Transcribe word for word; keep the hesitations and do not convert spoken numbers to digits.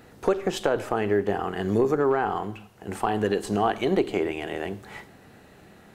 Put your stud finder down and move it around and find that it's not indicating anything.